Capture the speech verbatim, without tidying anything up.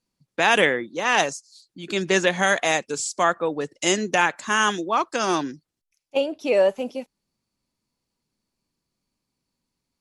better. Yes. You can visit her at the sparkle within dot com. Welcome. Thank you. Thank you.